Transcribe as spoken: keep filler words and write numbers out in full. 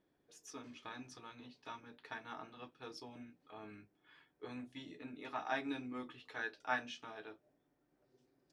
zu entscheiden, solange ich damit keine andere Person ähm, irgendwie in ihrer eigenen Möglichkeit einschneide.